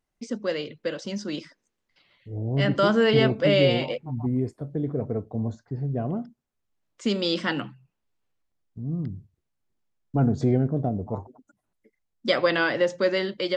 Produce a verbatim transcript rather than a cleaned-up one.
se puede ir, pero sin su hija. Oh, yo creo, Entonces ella, creo que yo eh, vi esta película, pero ¿cómo es que se llama? sí, mi hija no. Mm. Bueno, sígueme contando, por favor. Ya, bueno, después de él, ella